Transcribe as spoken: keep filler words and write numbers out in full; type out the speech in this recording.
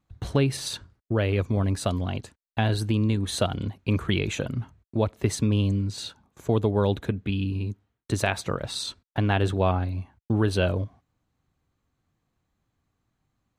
place ray of morning sunlight as the new sun in creation. What this means for the world could be disastrous, and that is why Rizzo